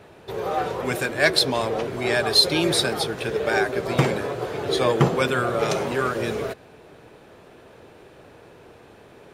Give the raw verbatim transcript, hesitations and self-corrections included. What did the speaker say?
With an X model, we add a steam sensor to the back of the unit. So whether uh, you're in